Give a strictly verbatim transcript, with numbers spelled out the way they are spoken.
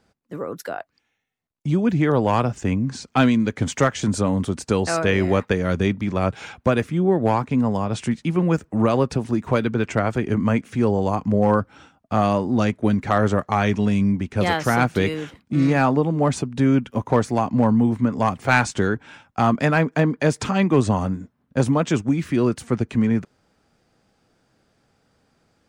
the roads got. You would hear a lot of things. I mean, the construction zones would still stay oh, yeah. what they are. They'd be loud. But if you were walking a lot of streets, even with relatively quite a bit of traffic, it might feel a lot more uh, like when cars are idling because yeah, of traffic. Subdued. Yeah, a little more subdued. Of course, a lot more movement, a lot faster. Um, and I'm, I'm as time goes on, as much as we feel it's for the community,